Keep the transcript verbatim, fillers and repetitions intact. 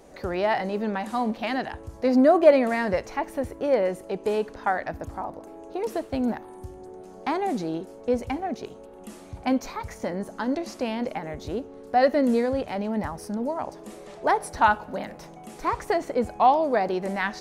Korea, and even my home, Canada. There's no getting around it. Texas is a big part of the problem. Here's the thing though. Energy is energy. And Texans understand energy better than nearly anyone else in the world. Let's talk wind. Texas is already the national